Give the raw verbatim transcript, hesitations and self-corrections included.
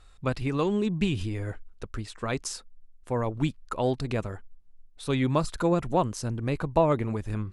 But he'll only be here, the priest writes, for a week altogether. So you must go at once and make a bargain with him,